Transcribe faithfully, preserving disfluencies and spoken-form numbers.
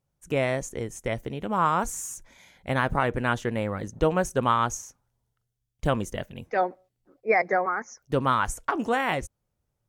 guest is Stephanie DeMoss, and I probably pronounced your name right. It's Domas DeMoss. Tell me, Stephanie. Dom- yeah, Domas. Domas. I'm glad.